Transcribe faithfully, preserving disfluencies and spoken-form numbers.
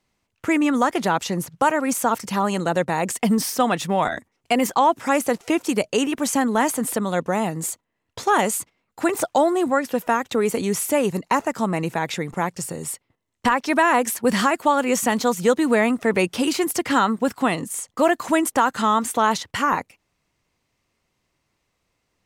premium luggage options, buttery soft Italian leather bags, and so much more. And is all priced at fifty to eighty percent less than similar brands. Plus, Quince only works with factories that use safe and ethical manufacturing practices. Pack your bags with high-quality essentials you'll be wearing for vacations to come with Quince. Go to quince.com slash pack